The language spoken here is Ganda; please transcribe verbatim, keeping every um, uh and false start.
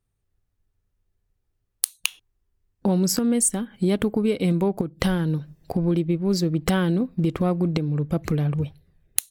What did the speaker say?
Omusomesa yatukubye embooko ttaano ku buli bibuuzo bitaano bye twagudde mu lupapula lwe.